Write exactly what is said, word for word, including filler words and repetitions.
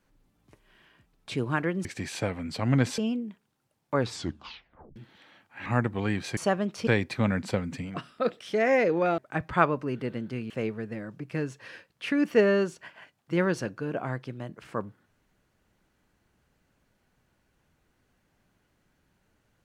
two hundred sixty-seven. So I'm going to say or six. Hard to believe. Six, seventeen. Say two hundred seventeen. Okay. Well, I probably didn't do you a favor there because truth is there is a good argument for